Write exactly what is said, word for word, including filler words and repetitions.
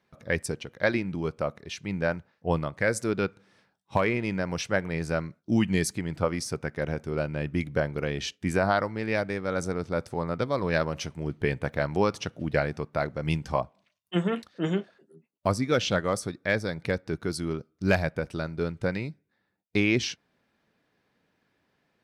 egyszer csak elindultak, és minden onnan kezdődött. Ha én innen most megnézem, úgy néz ki, mintha visszatekerhető lenne egy Big Bangra, és tizenhárom milliárd évvel ezelőtt lett volna, de valójában csak múlt pénteken volt, csak úgy állították be, mintha. Uh-huh, uh-huh. Az igazság az, hogy ezen kettő közül lehetetlen dönteni, és